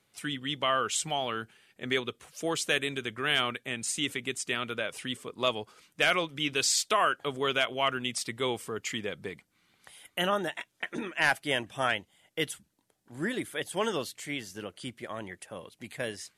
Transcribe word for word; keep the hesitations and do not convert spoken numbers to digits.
three rebar or smaller and be able to force that into the ground and see if it gets down to that three-foot level. That'll be the start of where that water needs to go for a tree that big. And on the Afghan pine, it's really it's one of those trees that'll keep you on your toes because